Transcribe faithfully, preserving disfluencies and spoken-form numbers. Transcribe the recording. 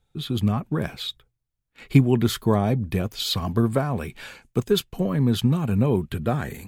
This is not rest. He will describe death's somber valley, but this poem is not an ode to dying.